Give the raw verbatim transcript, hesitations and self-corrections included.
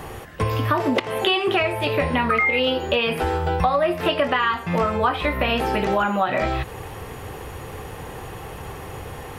Skincare secret number three is always take a bath or wash your face with warm water.